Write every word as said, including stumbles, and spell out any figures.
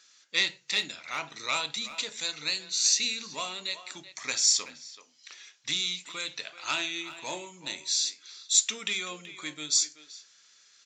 et tenera radice ferens silvane cupressum, dique de aequo omnes studium quibus